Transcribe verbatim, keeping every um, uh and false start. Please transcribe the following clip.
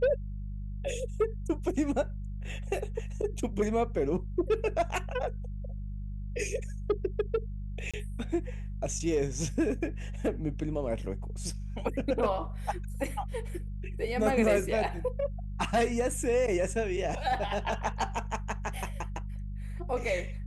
Tu prima. Tu prima Perú. Así es. Mi prima Marruecos. No. Se, se llama no, no, Grecia. Ay, ya sé, ya sabía. Ok.